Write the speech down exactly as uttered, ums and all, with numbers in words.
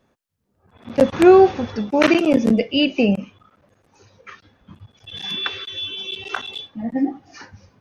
The proof of the pudding is in the eating.